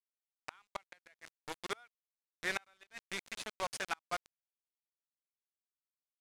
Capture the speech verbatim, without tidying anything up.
নাম্বারটা দেখেন বগুড়ার জেনারেল ডিসিশন বক্সে নাম্বার